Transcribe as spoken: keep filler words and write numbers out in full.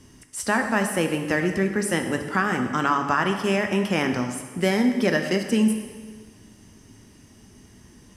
Start by saving thirty-three percent with Prime on all body care and candles. Then get a fifteen